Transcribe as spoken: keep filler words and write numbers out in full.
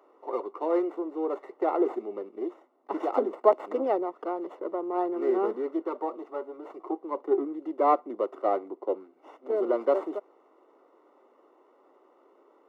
eure Coins und so, das kriegt ihr alles im Moment nicht. Ach, ja, alles Bots ging ja noch gar nicht bei meinem, nee, ne? Bei dir geht der Bot nicht, weil wir müssen gucken, ob wir irgendwie die Daten übertragen bekommen. Stimmt, solange das, das nicht...